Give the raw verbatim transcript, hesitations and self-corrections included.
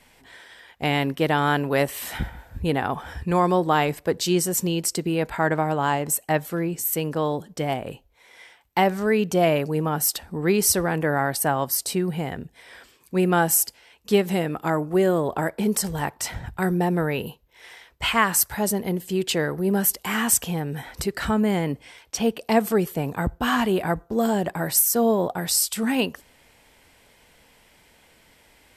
and get on with, you know, normal life. But Jesus needs to be a part of our lives every single day. Every day we must resurrender ourselves to him. We must give him our will, our intellect, our memory, past, present, and future. We must ask him to come in, take everything, our body, our blood, our soul, our strength.